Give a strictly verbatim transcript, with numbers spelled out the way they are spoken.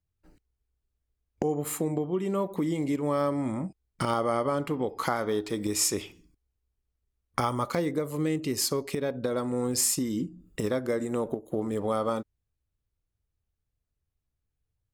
Obufumbo bulina okuyingirwamu abo abantu bokka abeetegese. Amaka ye gavumenti esookera ddala mu nsi era galina okukuumibwa abantu